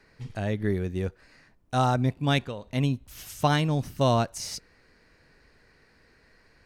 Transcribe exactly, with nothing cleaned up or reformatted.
I agree with you. Uh, McMichael, any final thoughts